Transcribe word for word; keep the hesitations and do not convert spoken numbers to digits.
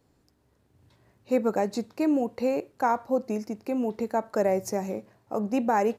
हे बघा, जितके मोठे काप होतील तितके मोठे काप करायचे आहे. अगदी बारीक